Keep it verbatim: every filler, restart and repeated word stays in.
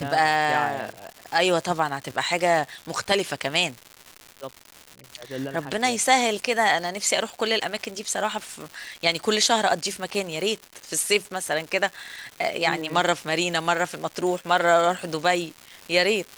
تبقى ممتعة يعني. ايوه طبعا هتبقى حاجة مختلفة كمان. بالظبط. ده اللي انا ربنا حاساه. يسهل كده، انا نفسي اروح كل الاماكن دي بصراحة، في يعني كل شهر اقضيه في مكان، يا ريت في الصيف مثلا كده. آه، يعني امم مرة في مارينا، مرة في المطروح، مرة اروح دبي، يا ريت.